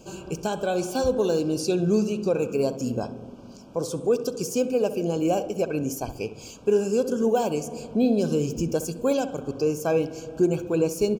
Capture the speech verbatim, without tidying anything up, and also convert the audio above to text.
está atravesado por la dimensión lúdico-recreativa. Por supuesto que siempre la finalidad es de aprendizaje, pero desde otros lugares, niños de distintas escuelas, porque ustedes saben que una escuela es centro